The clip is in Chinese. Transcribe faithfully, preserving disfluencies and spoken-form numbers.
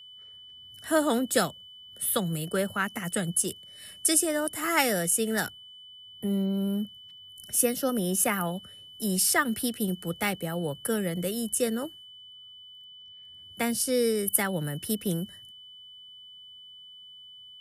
喝红酒、送玫瑰花大钻戒，这些都太恶心了。嗯，先说明一下哦，以上批评不代表我个人的意见哦。但是在我们批评